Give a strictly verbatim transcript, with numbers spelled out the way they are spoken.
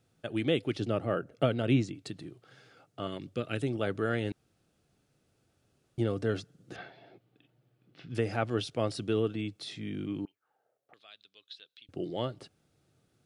that we make, which is not hard, uh, not easy to do. Um, but I think librarians, you know, there's they have a responsibility to provide the books that people want.